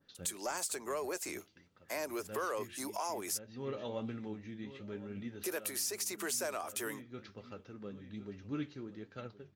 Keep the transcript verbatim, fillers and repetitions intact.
to last and grow with you. And with Burrow, you always get up to sixty percent off during